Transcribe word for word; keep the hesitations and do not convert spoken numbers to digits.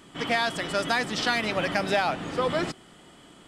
The casting, so it's nice and shiny when it comes out. So this